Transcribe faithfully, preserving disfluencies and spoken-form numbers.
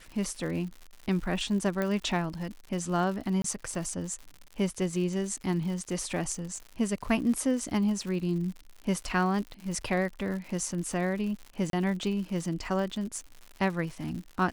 History. Impressions of early childhood. His love and his successes. His diseases and his distresses. His acquaintances and his reading. His talent, his character, his sincerity, his energy, his intelligence, everything ought